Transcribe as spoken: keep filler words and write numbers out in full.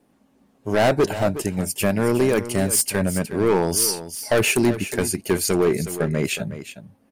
Rabbit hunting is generally against tournament rules, partially because it gives away information.